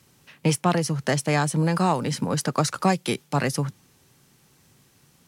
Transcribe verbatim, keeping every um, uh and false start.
niistä parisuhteista jää semmoinen kaunis muisto, koska kaikki parisuhteet